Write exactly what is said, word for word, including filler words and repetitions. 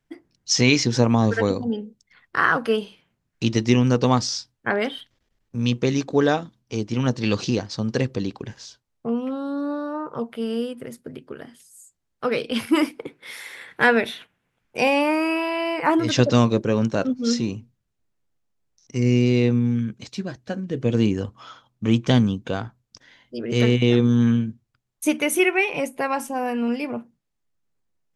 Sí, se usa armas de Por aquí fuego. también. Ah, ok. Y te tiro un dato más. A ver. Mi película eh, tiene una trilogía, son tres películas. Oh, ok, tres películas. Ok. A ver. Eh... Ah, no Eh, te yo toca. tengo que preguntar, Ujú. sí. Em, estoy bastante perdido. Británica. Sí, británica. Em, Si te sirve, está basada en un libro.